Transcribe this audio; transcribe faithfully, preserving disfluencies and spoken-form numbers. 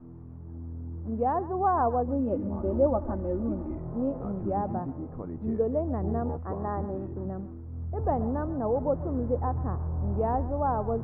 Ndiazuwa wazenye Indole wa Cameroon ni Indiaba. Indole na nam anane ntinam. Ebe nam na wobotumze aka Ndiazuwa